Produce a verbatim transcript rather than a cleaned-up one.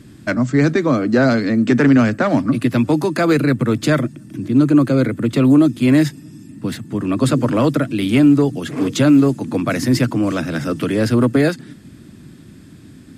¿no? Fíjate ya en qué términos estamos, ¿no? Y que tampoco cabe reprochar, entiendo que no cabe reprochar alguno quienes, pues por una cosa por la otra, leyendo o escuchando con comparecencias como las de las autoridades europeas,